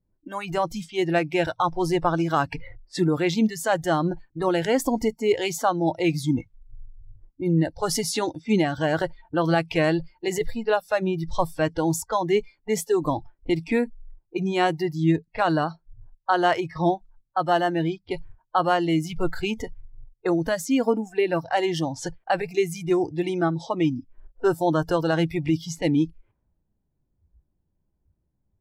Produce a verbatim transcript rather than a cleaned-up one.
non identifiés de la guerre imposée par l'Irak sous le régime de Saddam, dont les restes ont été récemment exhumés. Une procession funéraire lors de laquelle les épris de la famille du prophète ont scandé des slogans tels que « Il n'y a de Dieu qu'Allah »,« Allah est grand »,« Abat l'Amérique »,« Abat les hypocrites » et ont ainsi renouvelé leur allégeance avec les idéaux de l'imam Khomeini, le fondateur de la République islamique,